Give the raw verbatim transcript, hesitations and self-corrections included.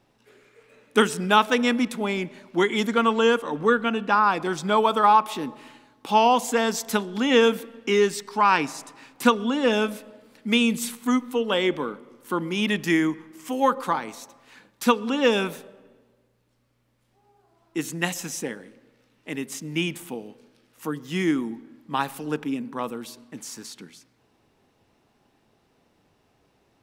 There's nothing in between. We're either going to live or we're going to die. There's no other option. Paul says to live is Christ. To live means fruitful labor for me to do for Christ. To live is necessary and it's needful for you, my Philippian brothers and sisters.